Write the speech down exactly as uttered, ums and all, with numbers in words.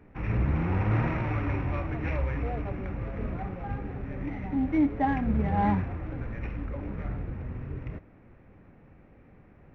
Di Italia.